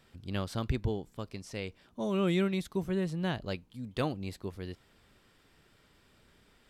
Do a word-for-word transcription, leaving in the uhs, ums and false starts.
You know, some people fucking say, oh, no, you don't need school for this and that. Like, you don't need school for this.